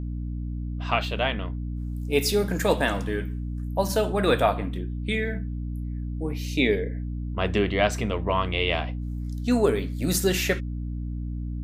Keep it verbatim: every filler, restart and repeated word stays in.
How should I know? It's your control panel, dude. Also, where do I talk into? Here or here? My dude, you're asking the wrong A I. You were a useless ship.